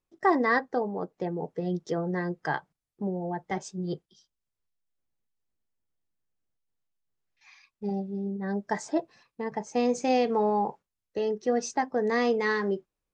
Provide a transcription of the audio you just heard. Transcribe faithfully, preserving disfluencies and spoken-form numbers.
いいかなと思っても勉強なんか、もう私に。えーなんかせ、なんか先生も勉強したくないな、み